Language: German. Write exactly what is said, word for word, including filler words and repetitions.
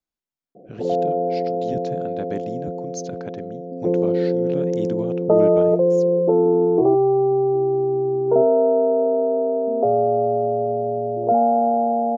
Richter studierte an der Berliner Kunstakademie und war Schüler Eduard Holbeins.